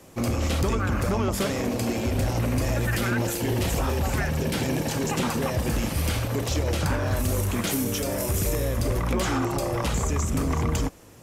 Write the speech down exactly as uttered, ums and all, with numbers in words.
Don't, don't me no say. Automatically, my spirits live after been a twist of gravity. But yo, I'm working two jobs, dad working too hard, sis moving too